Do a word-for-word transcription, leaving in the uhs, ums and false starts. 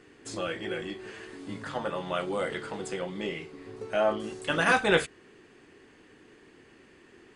It's like, you know, you, you comment on my work, you're commenting on me. Um, and there have been a few